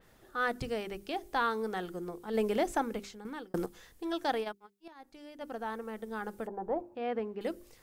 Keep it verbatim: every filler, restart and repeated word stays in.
ആറ്റുകൈതയ്ക്ക് താങ്ങ് നൽകുന്നു അല്ലെങ്കിൽ സംരക്ഷണം നൽകുന്നു. നിങ്ങൾക്കറിയാമോ ഈ ആറ്റുകൈത പ്രധാനമായിട്ടും കാണപ്പെടുന്നത് ഏതെങ്കിലും